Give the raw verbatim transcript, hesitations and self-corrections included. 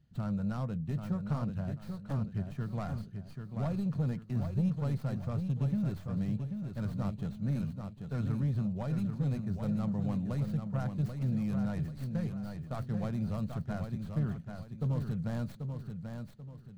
Time to now to ditch your contacts and pitch your glasses. Whiting Clinic is the place I trusted to do this for me, and it's not just me. There's a reason Whiting Clinic is the number one LASIK practice in the United States. Doctor Whiting's unsurpassed experience, the most advanced, the most advanced, the most advanced